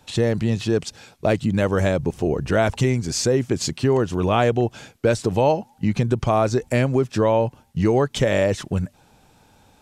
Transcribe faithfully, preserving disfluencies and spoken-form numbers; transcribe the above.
championships like you never had before. DraftKings is safe, it's secure, it's reliable. Best of all, you can deposit and withdraw your cash when